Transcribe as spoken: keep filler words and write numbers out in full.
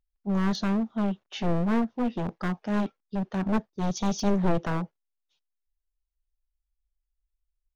我想去荃灣灰窰角街，要搭乜嘢車先去到？